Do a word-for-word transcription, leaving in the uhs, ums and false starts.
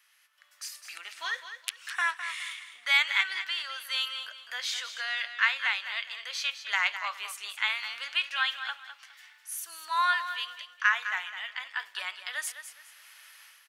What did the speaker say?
Beautiful? Then I will be using the sugar eyeliner in the shade black, obviously, and will be drawing a small winged eyeliner, and again it is